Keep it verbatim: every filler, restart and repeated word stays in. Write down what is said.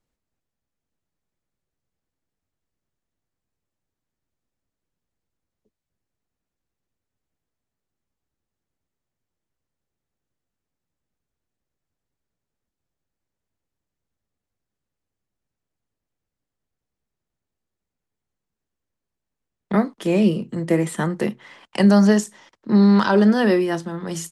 Ok, interesante. Entonces, mm, hablando de bebidas, me, me